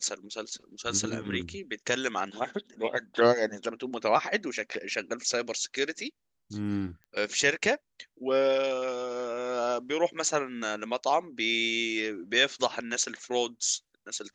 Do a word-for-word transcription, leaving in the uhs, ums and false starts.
مسلسل مسلسل مسلسل مم. امريكي بيتكلم عن واحد واحد يعني زي ما تقول متوحد وشغال في سايبر سيكيورتي مم. في شركة، وبيروح مثلا لمطعم بي... بيفضح الناس الفرودز، الناس اللي